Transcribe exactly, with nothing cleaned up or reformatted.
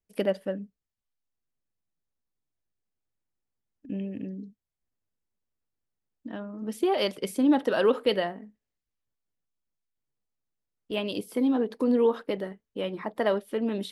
كده الفيلم. امم. اه بس هي السينما بتبقى روح كده. يعني السينما بتكون روح كده، يعني حتى لو الفيلم مش